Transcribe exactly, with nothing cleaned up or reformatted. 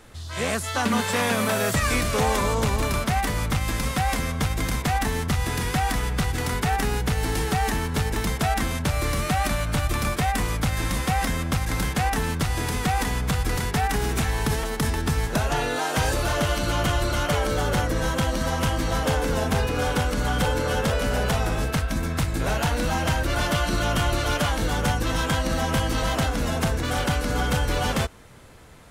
Esta noche me desquito.